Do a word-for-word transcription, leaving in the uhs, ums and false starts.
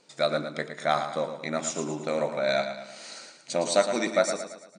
città del peccato in assoluto europea. C'è un sacco di pezzi